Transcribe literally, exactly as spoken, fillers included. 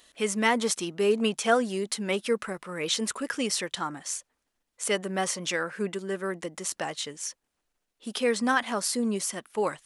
"His Majesty bade me tell you to make your preparations quickly, Sir Thomas," said the messenger who delivered the dispatches. "He cares not how soon you set forth,